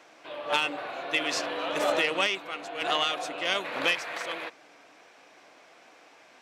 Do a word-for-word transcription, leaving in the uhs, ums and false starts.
And there was the, the away fans weren't allowed to go. And basically, some